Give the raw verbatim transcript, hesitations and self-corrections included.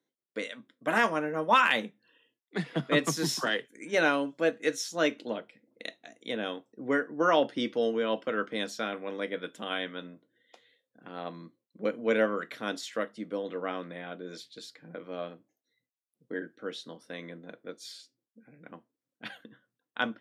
but, but I want to know why. It's just, right. you know, but it's like, look, you know, we're, we're all people. We all put our pants on one leg at a time. And um, wh- whatever construct you build around that is just kind of a weird personal thing. And that, that's, I don't know. I'm,